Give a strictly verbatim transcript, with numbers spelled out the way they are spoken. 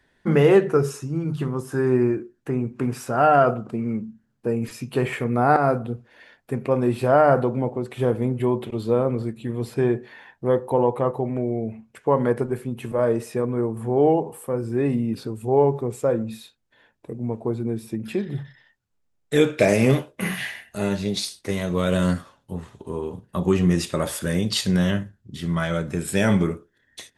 Meta, assim, que você tem pensado, tem, tem se questionado, tem planejado, alguma coisa que já vem de outros anos e que você vai colocar como, tipo, a meta definitiva, ah, esse ano eu vou fazer isso, eu vou alcançar isso. Tem alguma coisa nesse sentido? Eu tenho, a gente tem agora o- o- alguns meses pela frente, né? De maio a dezembro.